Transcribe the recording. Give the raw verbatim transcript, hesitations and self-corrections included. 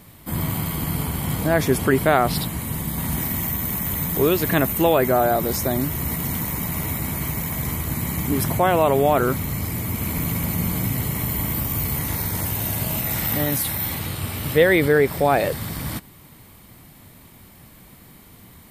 It actually was pretty fast. Well, there's the kind of flow I got out of this thing. It was quite a lot of water. And it's very, very quiet.